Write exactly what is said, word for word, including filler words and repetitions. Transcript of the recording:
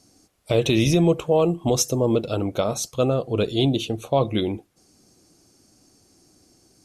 Alte Dieselmotoren musste man mit einem Gasbrenner oder Ähnlichem vorglühen.